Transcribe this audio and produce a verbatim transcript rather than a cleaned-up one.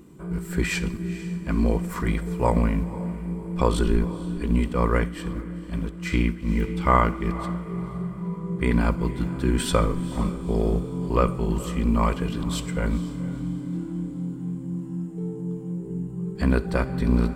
efficient and more free-flowing, positive a new direction and achieving your targets, being able to do so on all levels, united in strength, and adapting the